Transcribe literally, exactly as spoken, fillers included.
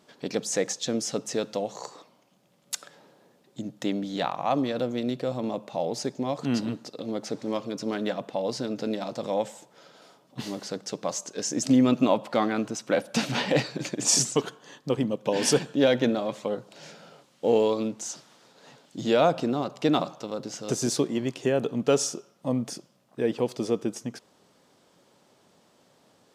Ich glaube, Sex Jams hat sich ja doch in dem Jahr mehr oder weniger haben wir eine Pause gemacht mhm. und haben wir gesagt, wir machen jetzt einmal ein Jahr Pause und ein Jahr darauf haben wir gesagt, so passt, es ist niemandem abgegangen, das bleibt dabei. Es ist noch, noch immer Pause. Ja, genau, voll. Und ja, genau, genau, da war das. Das ist so ewig her und das, und ja, ich hoffe, das hat jetzt nichts